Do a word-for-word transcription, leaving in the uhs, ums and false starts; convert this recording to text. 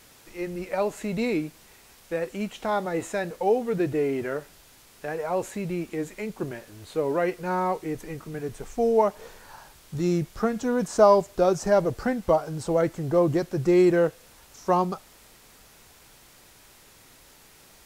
in the L C D that each time I send over the data, that L C D is incrementing. So right now it's incremented to four. The printer itself does have a print button, so I can go get the data from